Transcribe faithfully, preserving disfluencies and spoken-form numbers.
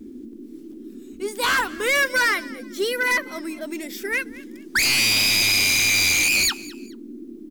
Is that a man riding a giraffe? I mean, I mean a shrimp?